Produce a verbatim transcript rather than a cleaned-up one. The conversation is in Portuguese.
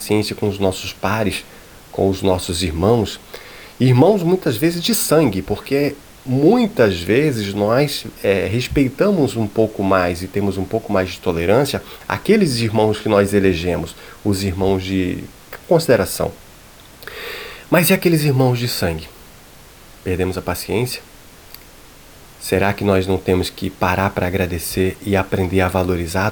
paciência com os nossos pares, com os nossos irmãos, irmãos muitas vezes de sangue, porque muitas vezes nós é, respeitamos um pouco mais e temos um pouco mais de tolerância aqueles irmãos que nós elegemos, os irmãos de consideração. Mas e aqueles irmãos de sangue? Perdemos a paciência? Será que nós não temos que parar para agradecer e aprender a valorizar